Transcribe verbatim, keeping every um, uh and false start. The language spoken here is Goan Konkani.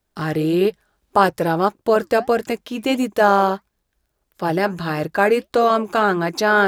आरे, पात्रांवाक परत्या परतें कितें दिता? फाल्यां भायर काडीत तो आमकां हांगाच्यान.